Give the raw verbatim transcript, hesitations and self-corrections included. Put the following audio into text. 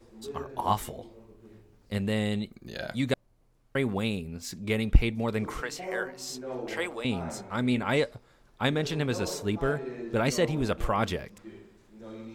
are awful. And then yeah. you got Trey Waynes getting paid more than Chris Harris. Trey Waynes, I mean, I I mentioned him as a sleeper, but I said he was a project.